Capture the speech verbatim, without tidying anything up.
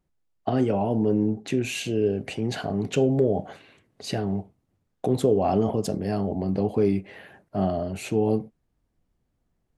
啊，有啊，我们就是平常周末，像工作完了或怎么样，我们都会呃说